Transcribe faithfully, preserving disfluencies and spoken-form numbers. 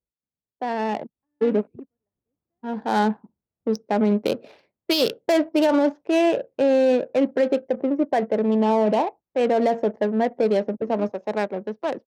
Está duro. Ajá, justamente. Sí, pues digamos que eh, el proyecto principal termina ahora, pero las otras materias empezamos a cerrarlas después.